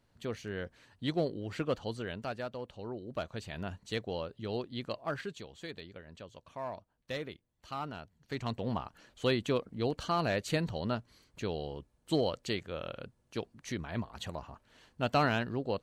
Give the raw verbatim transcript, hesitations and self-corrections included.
就是一共五十个投资人，大家都投入五百块钱呢，结果由一个二十九岁的一个人叫做 Carl Daly， 他呢非常懂马，所以就由他来牵头呢，就做这个就去买马去了哈。那当然，如果